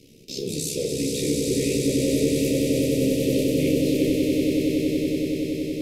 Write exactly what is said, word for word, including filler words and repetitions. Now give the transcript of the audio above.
seventy-two green.